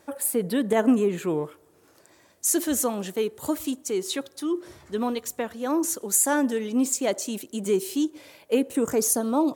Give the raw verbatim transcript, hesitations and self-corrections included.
ces deux derniers jours. Ce faisant, je vais profiter surtout de mon expérience au sein de l'initiative I D E F I et plus récemment